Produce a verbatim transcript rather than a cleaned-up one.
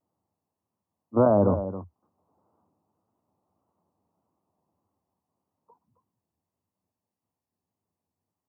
Vero. Vero.